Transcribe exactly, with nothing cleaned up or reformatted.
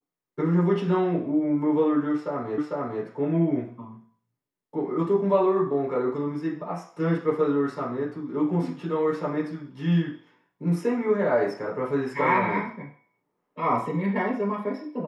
Eu já vou te dar um- o meu valor de orçamento. Orçamento. Como Ah, co- eu tô com um valor bom, cara. Eu economizei bastante pra fazer o orçamento. Eu consigo te dar um orçamento de uns cem mil reais, cara, pra fazer esse casamento. Caraca! Ah, cem mil reais é uma festa então.